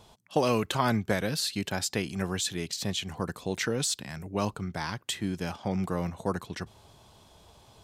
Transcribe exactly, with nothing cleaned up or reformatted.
Hello, Ton Bettis, Utah State University Extension horticulturist, and welcome back to the Homegrown Horticulture